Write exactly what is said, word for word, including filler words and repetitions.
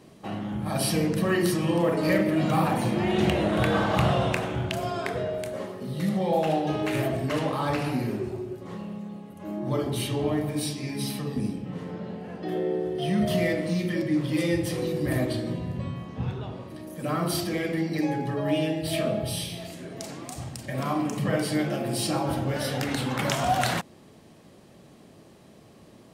I say, praise the Lord, everybody. You all have no idea what a joy this is for me. You can't even begin to imagine that I'm standing in the Berean Church and I'm the president of the Southwest Region Conference.